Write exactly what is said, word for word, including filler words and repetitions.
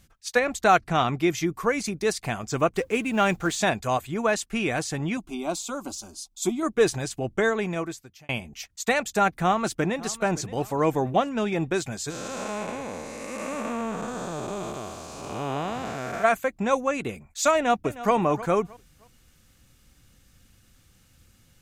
Stamps dot com gives you crazy discounts of up to eighty-nine percent off U S P S and U P S services, so your business will barely notice the change. Stamps dot com has been indispensable for over one million businesses. Traffic, no waiting. Sign up with promo code